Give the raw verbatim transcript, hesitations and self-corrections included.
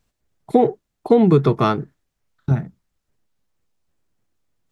こ、昆布とか、はい。